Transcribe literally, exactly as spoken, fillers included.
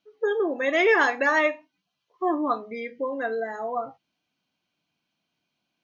ถ้าหนูไม่ได้อยากได้ความหวังดีพวกนั้นแล้วอะ